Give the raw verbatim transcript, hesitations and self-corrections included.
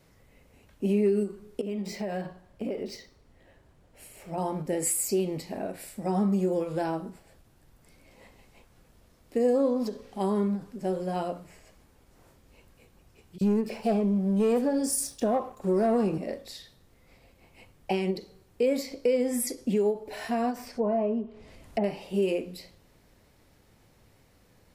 You enter it from the center, from your love. Build on the love. You can never stop growing it, and it is your pathway ahead.